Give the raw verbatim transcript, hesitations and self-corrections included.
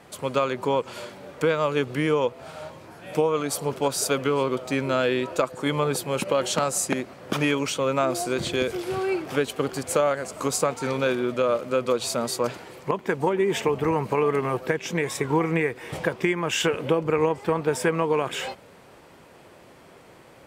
Smo dali gol, penal je bio, poveli smo, posle sve bilo rutina i tako. Imali smo još par šansi, nije ušlo, ali nadam se da će već protiv Cara Konstantin u nedjelju da, da dođe sam svoje. Lopta je bolje išla u drugom poluvremenu, tečnije, sigurnije. Kad ti imaš dobre lopte, onda je sve mnogo lakše.